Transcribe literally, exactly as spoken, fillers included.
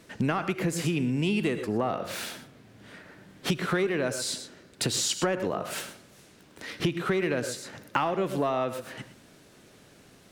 not because he needed love. He created us to spread love. He created us out of love